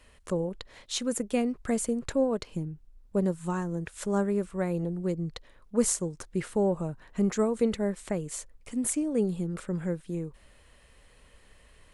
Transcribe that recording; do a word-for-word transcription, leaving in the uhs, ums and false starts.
thought she was again pressing toward him, when a violent flurry of rain and wind whistled before her and drove into her face, concealing him from her view.